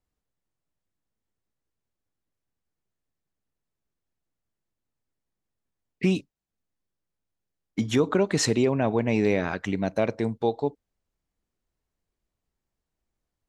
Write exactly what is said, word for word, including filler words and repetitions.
Sí, yo creo que sería una buena idea aclimatarte un poco.